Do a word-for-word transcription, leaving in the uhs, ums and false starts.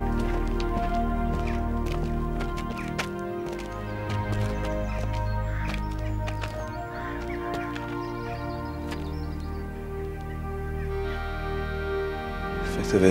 Fikk det